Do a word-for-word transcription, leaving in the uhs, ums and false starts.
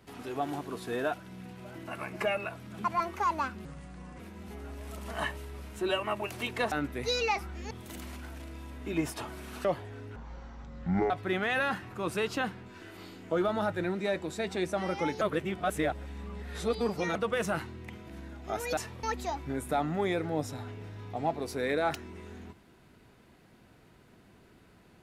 Entonces vamos a proceder a arrancarla. Arrancarla. Se le da una vueltica antes. Y listo. La primera cosecha. Hoy vamos a tener un día de cosecha y estamos recolectando. ¿Cuánto pesa? Hasta mucho. Está muy hermosa. Vamos a proceder a